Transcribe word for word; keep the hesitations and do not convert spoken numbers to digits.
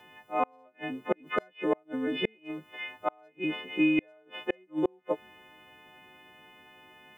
uh, and putting pressure on the regime, uh, he, he uh, stayed aloof.